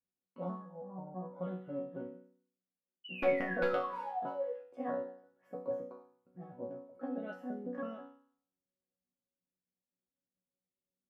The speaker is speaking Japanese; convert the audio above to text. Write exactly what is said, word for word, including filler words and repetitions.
ああ、はいはいはい。さんさんだった。あ、じゃあ、そっかそっか。なるほど。岡村さんが